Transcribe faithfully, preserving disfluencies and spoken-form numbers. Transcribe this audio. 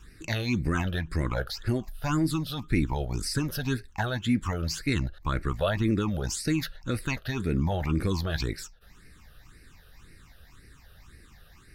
A-branded products help thousands of people with sensitive, allergy-prone skin by providing them with safe, effective and modern cosmetics.